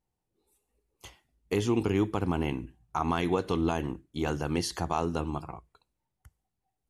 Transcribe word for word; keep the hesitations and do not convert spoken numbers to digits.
És un riu permanent, amb aigua tot l'any i el de més cabal del Marroc.